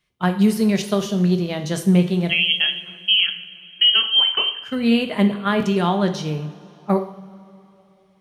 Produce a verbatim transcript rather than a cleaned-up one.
Uh, using your social media and just making it create an ideology or